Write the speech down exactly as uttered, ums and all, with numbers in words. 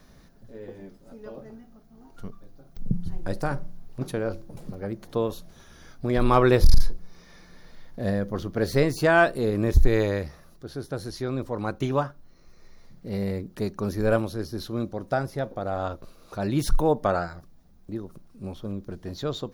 Eh, si lo prende, por favor. Ahí está. Muchas gracias, Margarita. Todos muy amables eh, por su presencia en este, pues esta sesión informativa eh, que consideramos es de suma importancia para Jalisco, para, digo, no soy muy pretencioso,